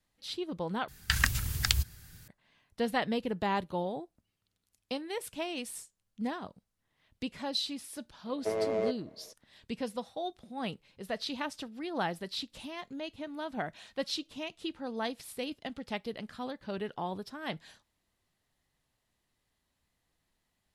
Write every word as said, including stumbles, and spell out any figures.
achievable, not. Does that make it a bad goal? In this case, no, because she's supposed to lose. Because the whole point is that she has to realize that she can't make him love her, that she can't keep her life safe and protected and color-coded all the time.